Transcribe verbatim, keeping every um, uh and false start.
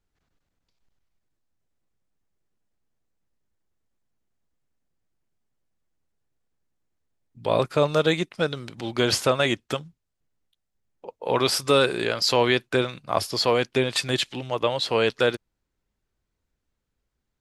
Balkanlara gitmedim. Bulgaristan'a gittim. O- Orası da yani Sovyetlerin, aslında Sovyetlerin içinde hiç bulunmadı ama Sovyetler